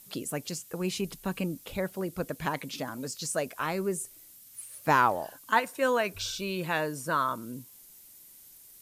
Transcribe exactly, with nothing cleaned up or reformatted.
cookies. Like just the way she fucking carefully put the package down was just like, I was foul. I feel like she has, um,